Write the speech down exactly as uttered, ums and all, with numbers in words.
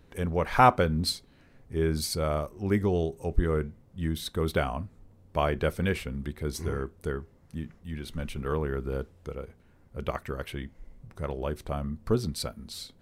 And what happens is uh, legal opioid use goes down by definition because they're they're you, you just mentioned earlier that that a, a doctor actually got a lifetime prison sentence